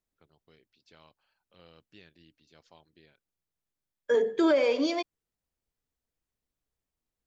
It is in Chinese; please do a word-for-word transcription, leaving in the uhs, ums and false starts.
可能会比较呃便利，比较方便。呃，对，因为